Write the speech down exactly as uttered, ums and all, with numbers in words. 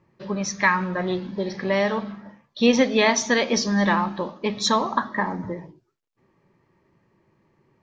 alcuni scandali del clero, chiese di essere esonerato e ciò accadde.